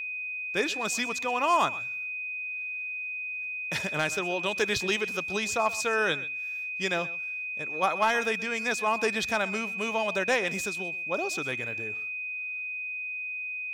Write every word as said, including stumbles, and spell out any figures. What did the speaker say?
They just want to see what's going on. And I said, well, don't they just leave it to the police officer? And, you know, and why, why are they doing this? Why don't they just kind of move, move on with their day? And he says, well, what else are they going to do?